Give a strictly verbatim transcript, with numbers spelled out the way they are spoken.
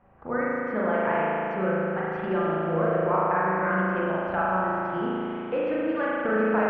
backwards to like I to a, a T on the floor, like walk backwards around a table and stop on this T. It took me like thirty-five